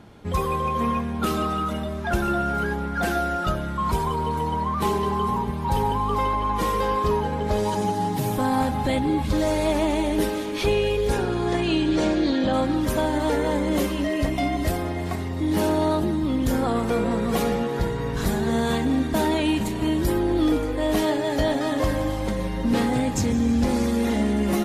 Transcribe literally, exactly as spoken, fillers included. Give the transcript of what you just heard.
ฝากเป็นเพลงให้ลอยเล่นลมไปล่องลอยผ่านไปถึงเธอแม้จะเหนื่อย